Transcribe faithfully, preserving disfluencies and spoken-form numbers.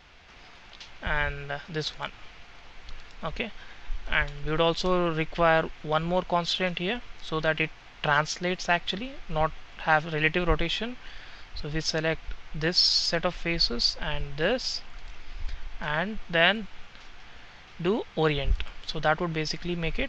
and uh, this one. Okay, and we would also require one more constraint here so that it translates, actually not have relative rotation. So we select this set of faces and this, and then do orient. So that would basically make it